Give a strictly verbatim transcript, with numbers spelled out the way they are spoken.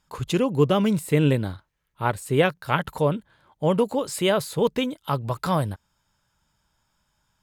ᱠᱷᱩᱪᱨᱟᱹ ᱜᱩᱫᱟᱹᱢᱤᱧ ᱥᱮᱱ ᱞᱮᱱᱟ ᱟᱨ ᱥᱮᱭᱟ ᱠᱟᱴᱷ ᱠᱷᱚᱱ ᱚᱰᱚᱠᱚᱜ ᱥᱮᱭᱟ ᱥᱚ ᱛᱮᱧ ᱟᱠᱵᱟᱠᱟᱣ ᱮᱱᱟ ᱾